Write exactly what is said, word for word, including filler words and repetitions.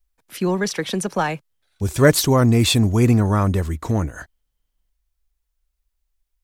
Fuel restrictions apply. With threats to our nation waiting around every corner,